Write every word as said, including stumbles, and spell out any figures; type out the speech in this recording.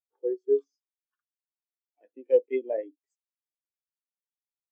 places. I think I paid like